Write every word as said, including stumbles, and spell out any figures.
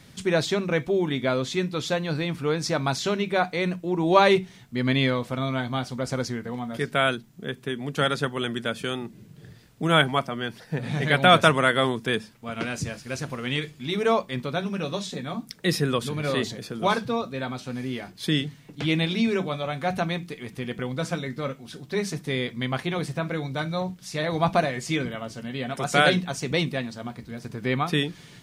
Conspiración República, doscientos años de influencia masónica en Uruguay. Bienvenido, Fernando, una vez más, un placer recibirte. ¿Cómo andás? ¿Qué tal? Este, muchas gracias por la invitación. Una vez más también. Encantado de estar por acá con ustedes. Bueno, gracias. Gracias por venir. Libro en total número doce, ¿no? Es el doce. Número doce. Sí, es el doce. Cuarto de la masonería. Sí. Y en el libro, cuando arrancás también, te, este, le preguntás al lector, ustedes este, me imagino que se están preguntando si hay algo más para decir de la masonería, ¿no? Hace veinte, hace veinte años además que estudiaste este tema. Sí.